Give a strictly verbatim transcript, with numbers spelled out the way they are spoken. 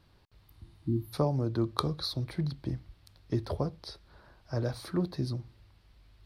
Les formes de coque sont tulipées, étroites, à la flottaison.